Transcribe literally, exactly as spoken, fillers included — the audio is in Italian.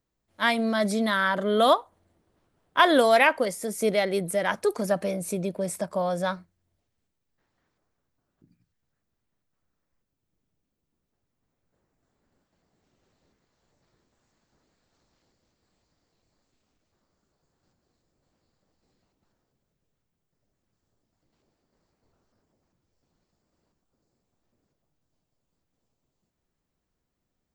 a immaginarlo, allora questo si realizzerà. Tu cosa pensi di questa cosa?